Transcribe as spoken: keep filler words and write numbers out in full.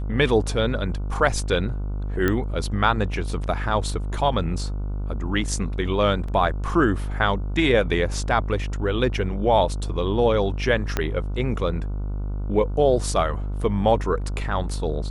Middleton and Preston, who, as managers of the House of Commons, had recently learned by proof how dear the established religion was to the loyal gentry of England, were also for moderate counsels.